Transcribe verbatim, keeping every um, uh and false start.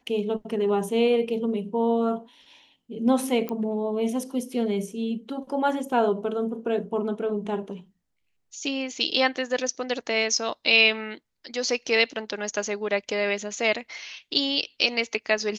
qué es lo que debo hacer, qué es lo mejor, eh, no sé, como esas cuestiones. ¿Y tú cómo has estado? Perdón por, pre- por no preguntarte. Sí, sí, y antes de responderte eso, em, yo sé que de pronto no estás segura qué debes hacer y en este caso el